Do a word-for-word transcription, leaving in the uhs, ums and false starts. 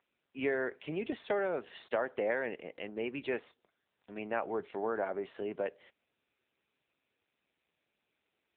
you're, can you just sort of start there and, and maybe just, I mean, not word for word, obviously, but